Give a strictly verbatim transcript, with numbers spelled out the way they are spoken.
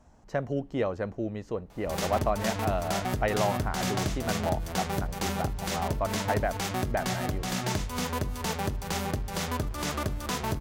แชมพูเกี่ยวแชมพูมีส่วนเกี่ยวแต่ว่าตอนนี้เอ่อไปลองหาดูที่มันเหมาะกับหนังศีรษะของเราตอนนี้ใช้แบบแบบไหนอยู่